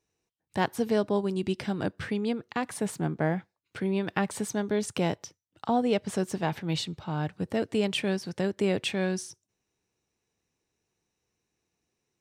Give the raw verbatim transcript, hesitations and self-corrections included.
That's available when you become a Premium Access member. Premium Access members get all the episodes of Affirmation Pod without the intros, without the outros.